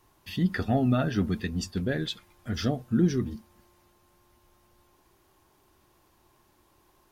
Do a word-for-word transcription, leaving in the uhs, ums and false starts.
Scientifique rend hommage au botaniste belge Jean Le Joly.